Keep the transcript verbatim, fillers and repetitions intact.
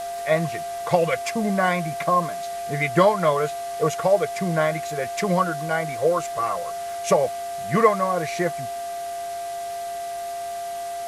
engine called a two ninety Cummins. If you don't notice, it was called a two ninety because it had two hundred ninety horsepower. So you don't know how to shift, you